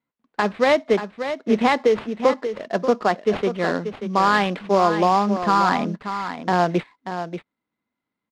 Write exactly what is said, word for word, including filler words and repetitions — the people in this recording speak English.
I've read that I've read you've had this you've book, had this a book like this in your mind for a long time. Uh, before, uh, before